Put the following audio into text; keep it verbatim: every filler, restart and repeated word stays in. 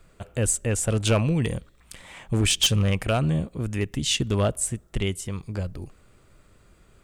эс эс Раджамули, вышедший на экраны в две тысячи двадцать третьем году.